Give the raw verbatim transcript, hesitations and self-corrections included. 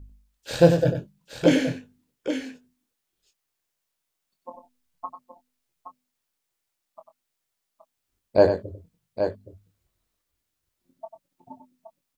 Ecco, ecco.